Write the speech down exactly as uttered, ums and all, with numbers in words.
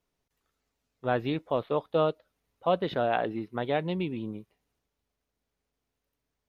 وزیر پاسخ داد: پادشاه عزیز مگر نمیبینید